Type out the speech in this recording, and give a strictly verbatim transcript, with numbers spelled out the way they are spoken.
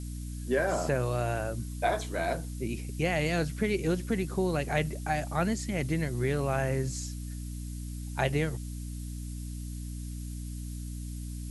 Yeah. So um, that's rad. Yeah, yeah, it was pretty. It was pretty cool. Like I, I honestly, I didn't realize. I didn't